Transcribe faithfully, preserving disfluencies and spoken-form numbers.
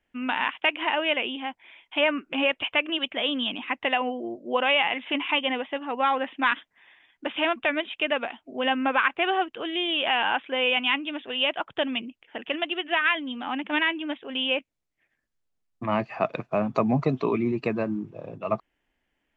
ما احتاجها قوي الاقيها. هي هي بتحتاجني بتلاقيني، يعني حتى لو ورايا ألفين حاجة انا بسيبها وبقعد اسمعها. بس هي ما بتعملش كده بقى، ولما بعاتبها بتقولي آه، اصل يعني عندي مسؤوليات اكتر منك. فالكلمة دي بتزعلني، ما انا كمان عندي مسؤوليات. معاك حق فعلا. طب ممكن تقولي لي كده ال- العلاقة